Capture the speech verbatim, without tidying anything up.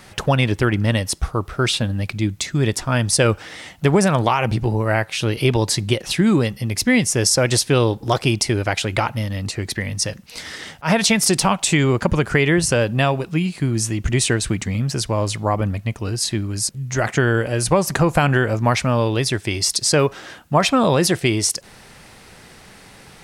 twenty to thirty minutes per person, and they could do two at a time. So there wasn't a lot of people who were actually able to get through and, and experience this. So I just feel lucky to have actually gotten in and to experience it. I had a chance to talk to a couple of the creators, uh, Nell Whitley, who's the producer of Sweet Dreams, as well as Robin McNicholas, who was director as well as the co-founder of Marshmallow Laser Feast. So Marshmallow Laser Feast,